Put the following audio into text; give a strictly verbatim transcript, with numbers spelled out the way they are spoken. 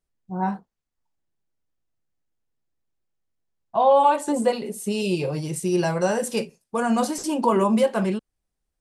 Ah. Oh, ese es del... Sí, oye, sí, la verdad es que, bueno, no sé si en Colombia también